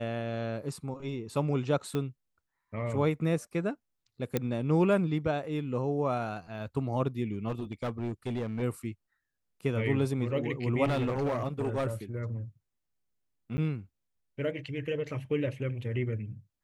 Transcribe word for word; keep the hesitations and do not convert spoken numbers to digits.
آه اسمه ايه، صامويل جاكسون، اه. شويه ناس كده. لكن نولان ليه بقى ايه اللي هو آه توم هاردي، ليوناردو دي كابريو، كيليان ميرفي كده، دول ايوه، لازم يت... والراجل الكبير والولد اللي اللي هو بيطلع اندرو في, في جارفيلد. افلامه. امم في راجل كبير كده بيطلع في كل افلامه تقريبا.